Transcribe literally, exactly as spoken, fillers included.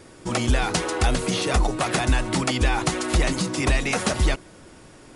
Bulila, amfisha kopaka na bulila, fianchitira lesa fian